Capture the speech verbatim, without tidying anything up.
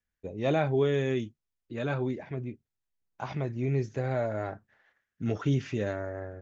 يا لهوي، يا لهوي، احمد ي... احمد يونس ده مخيف يا